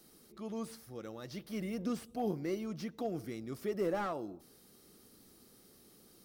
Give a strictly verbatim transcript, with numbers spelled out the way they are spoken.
veículos foram adquiridos por meio de convênio federal.